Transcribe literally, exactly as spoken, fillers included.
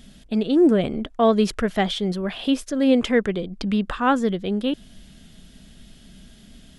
In England, all these professions were hastily interpreted to be positive engagement.